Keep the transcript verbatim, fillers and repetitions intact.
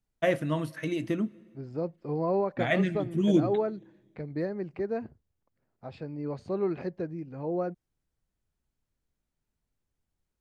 شايف ان هو مستحيل يقتله. بالظبط، هو هو كان مع ان اصلا في المفروض. الاول كان بيعمل كده عشان يوصلوا للحتة دي اللي هو